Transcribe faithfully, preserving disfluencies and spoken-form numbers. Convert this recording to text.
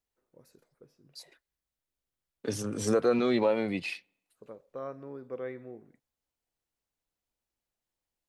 Oh, c'est trop facile. Z- Zlatano Ibrahimovic. Zlatan Ibrahimovic.